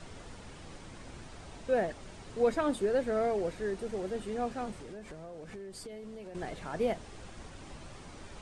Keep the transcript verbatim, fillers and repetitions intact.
对，我上学的时候，我是就是我在学校上学的时候，我是先那个奶茶店，